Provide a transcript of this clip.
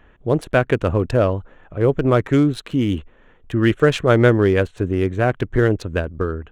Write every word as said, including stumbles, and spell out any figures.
Once back at the hotel, I opened my Coues key to refresh my memory as to the exact appearance of that bird.